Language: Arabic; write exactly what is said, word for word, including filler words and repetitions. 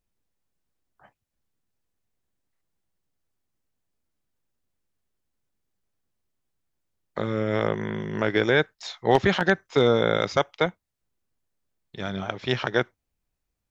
آم، مجالات، هو في حاجات آه، ثابتة، يعني في حاجات